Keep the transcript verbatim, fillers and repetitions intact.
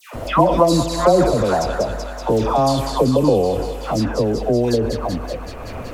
Not one spoke of the latter, or passed from the law until all is accomplished.